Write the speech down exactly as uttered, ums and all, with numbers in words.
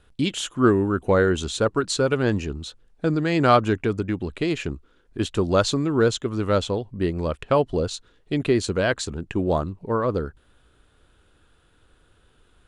Each screw requires a separate set of engines, and the main object of the duplication is to lessen the risk of the vessel being left helpless in case of accident to one or other.